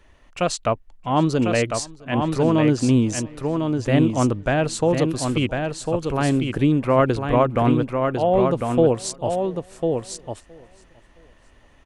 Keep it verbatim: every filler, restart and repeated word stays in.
trussed up, arms and legs, and thrown on his knees, and thrown on his then knees. on the bare soles of his feet, bare soles of his feet, green rod is brought down with all the force, all the force of